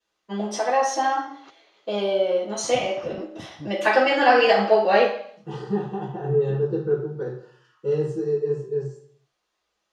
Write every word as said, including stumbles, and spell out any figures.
Mucha grasa, eh, no sé, me está cambiando la vida un poco ahí. Mira, no te preocupes. Es, es es